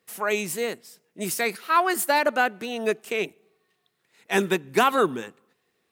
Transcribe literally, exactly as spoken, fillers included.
phrase is. And you say, how is that about being a king? And the government